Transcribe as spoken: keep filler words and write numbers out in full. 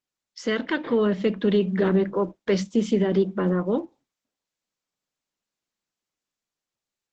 zeharkako efekturik gabeko pestizidarik badago?